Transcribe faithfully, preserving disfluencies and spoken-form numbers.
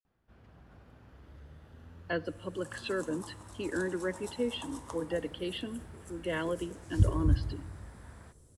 As a public servant, he earned a reputation for dedication, frugality, and honesty.